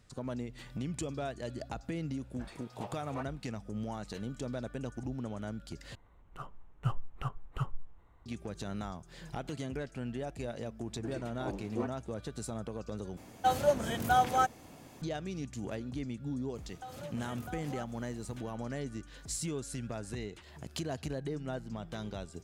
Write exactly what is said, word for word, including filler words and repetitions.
kama ni, ni mtu ambaye apendi kukaa na mwanamke na kumwacha, ni mtu ambaye anapenda kudumu na mwanamke. No, no, no, no. Kuachana nao. Hata ukiangalia trend yake ya, ya kutembea na wanawake ni wanawake wachache sana toka tuanza kum. Jiamini tu aingie miguu yote na mpende Harmonize, sababu Harmonize sio Simba zee. Kila kila dem lazima atangaze.